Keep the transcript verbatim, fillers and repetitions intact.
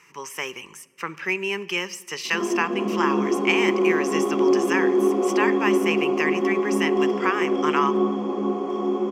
savings. From premium gifts to show-stopping flowers and irresistible desserts, start by saving thirty-three percent with Prime on all